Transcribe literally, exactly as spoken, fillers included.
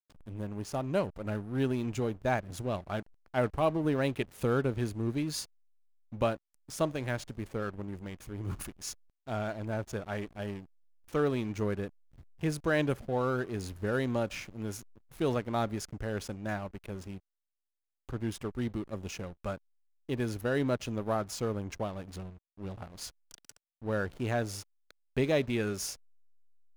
And then we saw Nope, and I really enjoyed that as well. I I would probably rank it third of his movies, but something has to be third when you've made three movies. Uh, and that's it. I, I thoroughly enjoyed it. His brand of horror is very much, and this feels like an obvious comparison now because he produced a reboot of the show, but it is very much in the Rod Serling Twilight Zone wheelhouse, where he has big ideas